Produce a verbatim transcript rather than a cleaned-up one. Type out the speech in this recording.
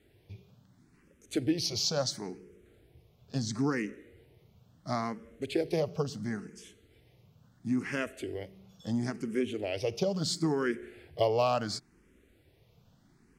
to be successful is great, uh, but you have to have perseverance. You have to, and you have to visualize. I tell this story a lot. Is